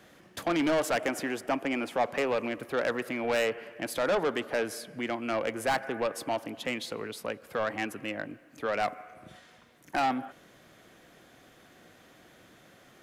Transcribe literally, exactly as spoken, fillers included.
twenty milliseconds, you're just dumping in this raw payload, and we have to throw everything away and start over because we don't know exactly what small thing changed, so we're just like throw our hands in the air and throw it out. Um,